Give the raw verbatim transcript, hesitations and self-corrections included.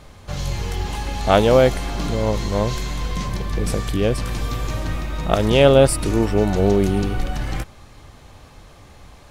Aniołek, no, no, to jest jaki jest. Aniele stróżu mój.